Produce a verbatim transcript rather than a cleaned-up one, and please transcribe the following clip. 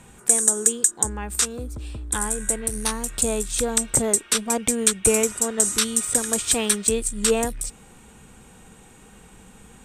family, all my friends. I better not catch on, cause if I do, there's gonna be so much changes. Yeah.